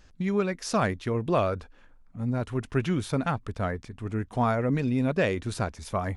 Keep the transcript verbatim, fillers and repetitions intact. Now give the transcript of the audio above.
You will excite your blood, and that would produce an appetite it would require a million a day to satisfy.